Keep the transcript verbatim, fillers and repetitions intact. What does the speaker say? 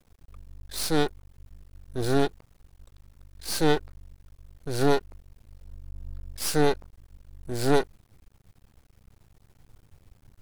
すずすずすず